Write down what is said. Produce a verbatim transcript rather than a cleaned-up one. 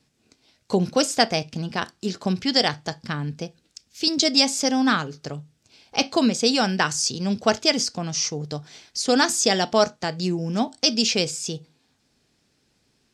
Con questa tecnica il computer attaccante finge di essere un altro. È come se io andassi in un quartiere sconosciuto, suonassi alla porta di uno e dicessi: